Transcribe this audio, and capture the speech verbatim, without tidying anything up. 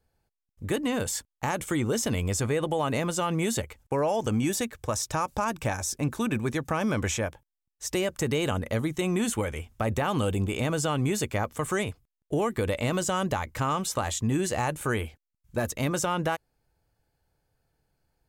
Good news. Ad-free listening is available on Amazon Music for all the music plus top podcasts included with your Prime membership. Stay up to date on everything newsworthy by downloading the Amazon Music app for free or go to amazon.com slash news ad free. That's Amazon.